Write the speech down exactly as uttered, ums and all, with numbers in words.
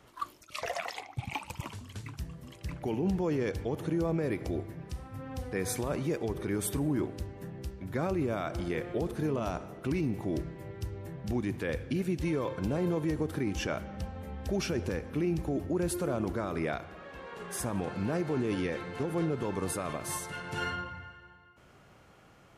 Kolumbo je otkrio Ameriku. Tesla je otkrio struju. Galija je otkrila klinku. Budite i vi dio najnovijeg otkrića. Kušajte klinku u restoranu Galija. Samo najbolje je dovoljno dobro za vas.